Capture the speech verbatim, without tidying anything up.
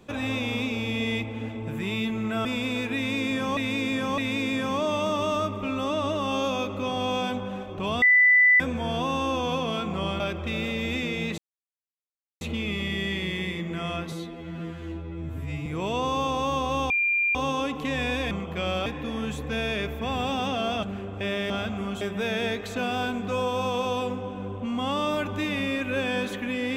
Δέξαντο μάρτυρες